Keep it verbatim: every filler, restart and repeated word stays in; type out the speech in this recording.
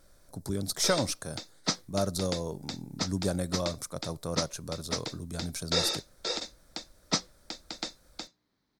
kupując książkę bardzo lubianego na przykład autora, czy bardzo lubiany przez nas